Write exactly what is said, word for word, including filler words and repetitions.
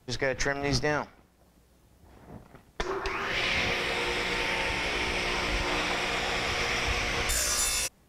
Just gotta trim these down.